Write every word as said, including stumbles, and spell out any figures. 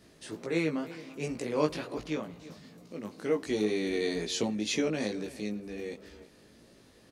Suprema, entre otras cuestiones. Bueno, creo que son visiones, él defiende